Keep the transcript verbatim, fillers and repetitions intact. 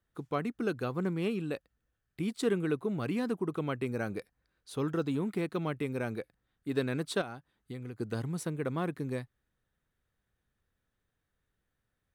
படிப்புல கவனமே இல்ல, டீச்சருங்களுக்கும் மரியாதை குடுக்க மாட்டேங்கறாங்க, சொல்றதையும் கேக்க மாட்டேங்கறாங்க, இத நெனச்சா எங்களுக்கு தர்ம சங்கடமா இருக்குங்க.